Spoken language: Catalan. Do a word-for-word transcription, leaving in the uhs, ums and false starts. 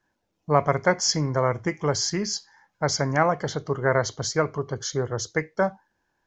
L'apartat cinc de l'article sis assenyala que s'atorgarà especial protecció i respecte